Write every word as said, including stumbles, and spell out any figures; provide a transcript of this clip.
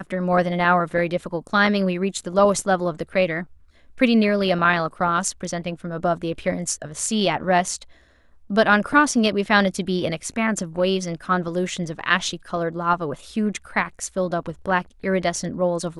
After more than an hour of very difficult climbing, we reached the lowest level of the crater, pretty nearly a mile across, presenting from above the appearance of a sea at rest. But on crossing it, we found it to be an expanse of waves and convolutions of ashy-colored lava with huge cracks filled up with black iridescent rolls of